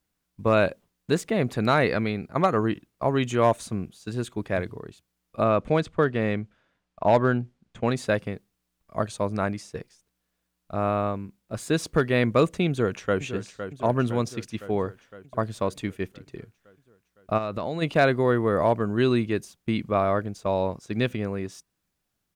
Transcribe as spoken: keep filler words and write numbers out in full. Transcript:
But this game tonight, I mean, I'm about to read. I'll read you off some statistical categories. Uh, points per game: Auburn twenty-second, Arkansas is ninety-sixth. Um, assists per game: both teams are atrocious. atrocious. Auburn's one sixty-four, Arkansas is two fifty-two. Uh, the only category where Auburn really gets beat by Arkansas significantly is